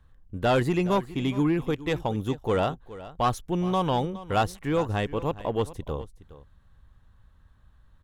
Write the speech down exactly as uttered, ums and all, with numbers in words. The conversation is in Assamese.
দাৰ্জিলিঙক শিলিগুৰিৰ সৈতে সংযোগ কৰা পঁচপন্ন নং ৰাষ্ট্ৰীয় ঘাইপথত অৱস্থিত।